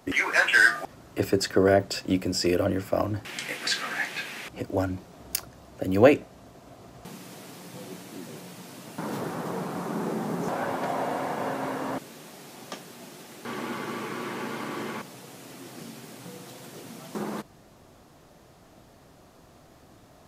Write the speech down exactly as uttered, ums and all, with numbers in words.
You entered. If it's correct, you can see it on your phone. It was correct. Hit one. Then you wait.